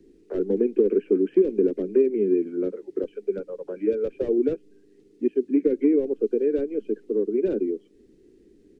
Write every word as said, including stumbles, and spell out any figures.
al momento de resolución de la pandemia y de la recuperación de la normalidad en las aulas, y eso implica que vamos a tener años extraordinarios.